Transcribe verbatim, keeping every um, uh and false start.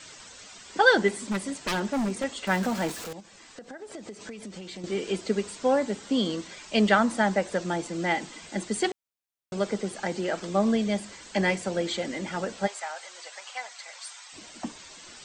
Hello, this is Missus Brown from Research Triangle High School. The purpose of this presentation is to explore the theme in John Steinbeck's Of Mice and Men, and specifically look at this idea of loneliness and isolation and how it plays out in the different characters.